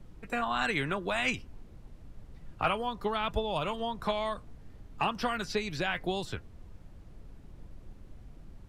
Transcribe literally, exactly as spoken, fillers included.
Get the hell out of here. No way. I don't want Garoppolo. I don't want Carr. I'm trying to save Zach Wilson.